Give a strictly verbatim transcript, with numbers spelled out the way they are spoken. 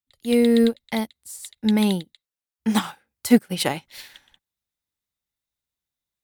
You, it's me. No, too cliche.